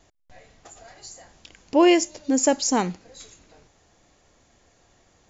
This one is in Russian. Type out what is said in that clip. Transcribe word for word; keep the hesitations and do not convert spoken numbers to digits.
поезд на сапсан